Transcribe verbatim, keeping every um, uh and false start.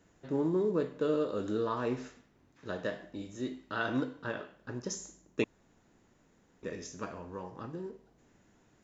don't know whether alive like that is it I'm I I'm just think that is right or wrong I mean